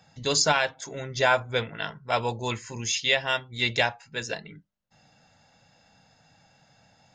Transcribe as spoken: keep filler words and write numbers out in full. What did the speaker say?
دو ساعت تو اون جو بمونم و با گل فروشیه هم یه گپ بزنیم.